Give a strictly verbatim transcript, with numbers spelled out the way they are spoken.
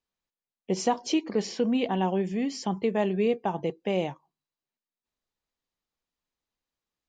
Les articles soumis à la revue sont évalués par des pairs.